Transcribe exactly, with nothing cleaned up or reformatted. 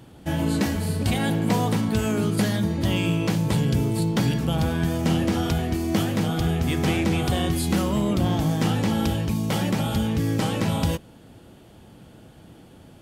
Catwalk girls and angels, goodbye. Bye bye, bye bye. Yeah, baby, that's no lie. Bye bye, bye bye, bye bye.